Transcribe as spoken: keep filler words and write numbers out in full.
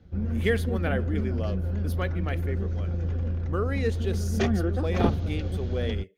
Here's one that I really love. This might be my favorite one. Murray is just six playoff games away